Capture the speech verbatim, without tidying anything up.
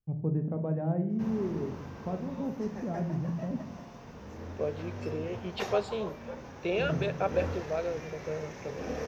para poder trabalhar e fazer um bom sociais, né? Pode crer. E tipo assim, tem aberto vaga para mim?